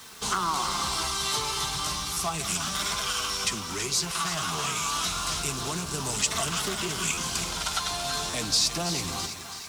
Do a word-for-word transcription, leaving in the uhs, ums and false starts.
Fighting to raise a family in one of the most unforgiving and stunning